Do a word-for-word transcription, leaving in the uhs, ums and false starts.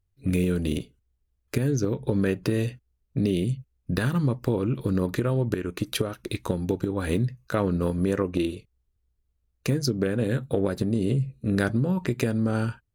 ng'eyo ni Kenzo omedde ni dano mapol onongo giromo bedo ki cwak i kom Bobi Wine ka onongo mirogi. Kenzo bene owacho ni ngat mo keken ma